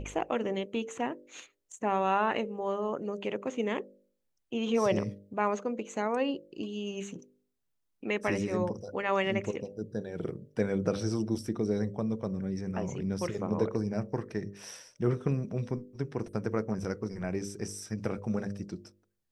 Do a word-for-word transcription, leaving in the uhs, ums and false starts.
pizza, ordené pizza, estaba en modo no quiero cocinar y dije, bueno, Sí, vamos con pizza hoy y sí, me sí, sí, es pareció importante. una buena elección. Importante tener, tener, darse esos gusticos de vez en cuando cuando uno dice Ay, no, sí, y no por estoy en mood de favor. cocinar, porque yo creo que un, un punto importante para comenzar a cocinar es, es entrar con buena actitud.